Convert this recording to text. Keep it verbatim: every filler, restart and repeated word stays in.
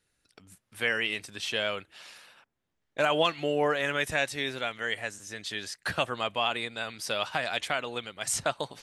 very into the show, and and I want more anime tattoos, and I'm very hesitant to just cover my body in them, so I, I try to limit myself.